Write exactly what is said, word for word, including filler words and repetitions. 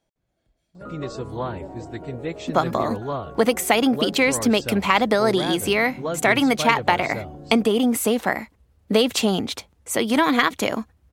Happiness of life is the conviction Bumble, that we are loved. With exciting features to make compatibility easier, starting the chat better, and dating safer. They've changed, so you don't have to.